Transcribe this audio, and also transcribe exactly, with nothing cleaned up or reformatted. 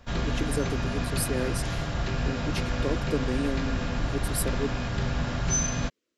utilizar tanto redes sociais. O TikTok também é uma rede social